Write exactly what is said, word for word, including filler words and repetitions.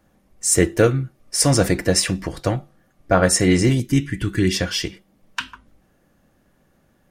Cet homme, sans affectation pourtant, paraissait les éviter plutôt que les chercher.